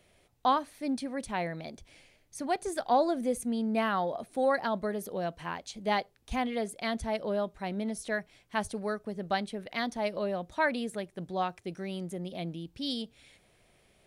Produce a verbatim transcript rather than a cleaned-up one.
off into retirement. So what does all of this mean now for Alberta's oil patch? That Canada's anti-oil prime minister has to work with a bunch of anti-oil parties like the Bloc, the Greens, and the N D P